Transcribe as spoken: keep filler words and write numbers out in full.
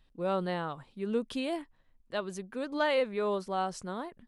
Well now, you look here, that was a good lay of yours last night.